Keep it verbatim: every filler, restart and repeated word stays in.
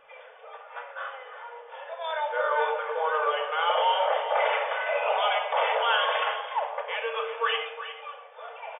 Darrow in the corner right now. Running flat into the three.